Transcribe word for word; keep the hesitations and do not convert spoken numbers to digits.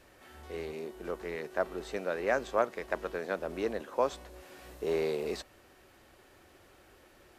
Eh, lo que está produciendo Adrián Suárez, que está protegiendo también el host, eh, es